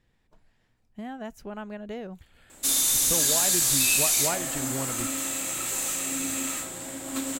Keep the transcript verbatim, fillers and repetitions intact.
Yeah, that's what I'm going to do. So why did you why, why did you want to be